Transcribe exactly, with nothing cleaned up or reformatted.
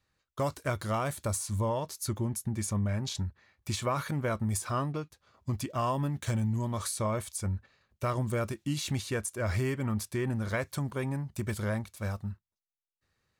Gott ergreift das Wort zugunsten dieser Menschen. Die Schwachen werden misshandelt und die Armen können nur noch seufzen. Darum werde ich mich jetzt erheben und denen Rettung bringen, die bedrängt werden.